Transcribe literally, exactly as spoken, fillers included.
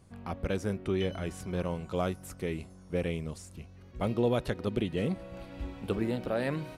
a prezentuje aj smerom k laickej verejnosti. Pán Glovaťak, dobrý deň. Dobrý deň, prajem.